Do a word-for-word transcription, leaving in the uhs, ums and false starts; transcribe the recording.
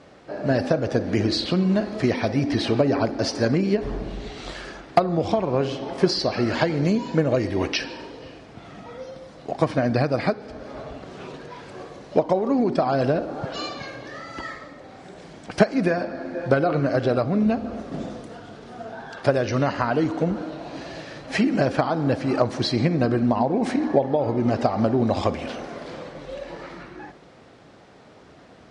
ما ثبتت به السنة في حديث سبيعة الأسلمية المخرج في الصحيحين من غير وجه. وقفنا عند هذا الحد. وقوله تعالى فإذا بلغن أجلهن فلا جناح عليكم فيما فعلن في أنفسهن بالمعروف والله بما تعملون خبير.